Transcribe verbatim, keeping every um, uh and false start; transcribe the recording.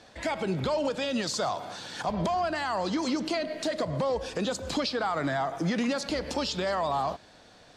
Up and go within yourself. A bow and arrow, you, you can't take a bow and just push it out in the air. You just can't push the arrow out.